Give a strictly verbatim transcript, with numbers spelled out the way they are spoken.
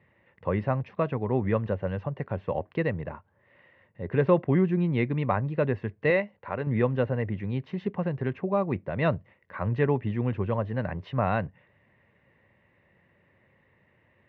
더 이상 추가적으로 위험자산을 선택할 수 없게 됩니다. 그래서 보유 중인 예금이 만기가 됐을 때 다른 위험자산의 비중이 칠십 퍼센트를 초과하고 있다면 강제로 비중을 조정하지는 않지만